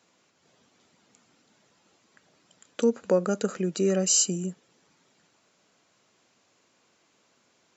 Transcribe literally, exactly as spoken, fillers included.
топ богатых людей россии